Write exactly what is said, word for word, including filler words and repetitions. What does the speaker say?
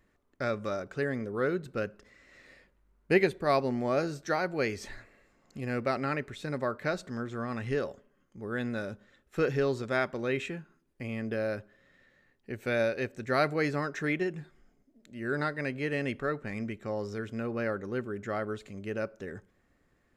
of uh, clearing the roads, but biggest problem was driveways. You know, about ninety percent of our customers are on a hill. We're in the foothills of Appalachia, and uh, if uh, if the driveways aren't treated, you're not going to get any propane because there's no way our delivery drivers can get up there.